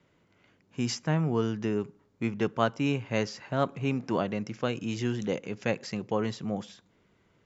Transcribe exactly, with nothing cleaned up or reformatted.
his time will the with the party has helped him to identify issues that affect Singaporeans most